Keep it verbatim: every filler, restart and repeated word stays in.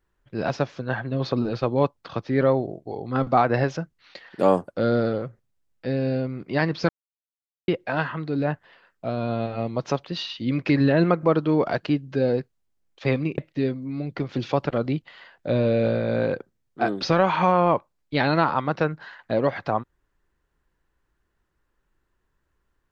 للأسف إن احنا بنوصل لإصابات خطيرة و- وما بعد هذا. اه. آه، آم، يعني بصراحة أنا الحمد لله آه، ما اتصبتش. يمكن لعلمك برضو أكيد آه، فاهمني كنت ممكن في الفترة دي آه، امم. بصراحة يعني أنا عامة رحت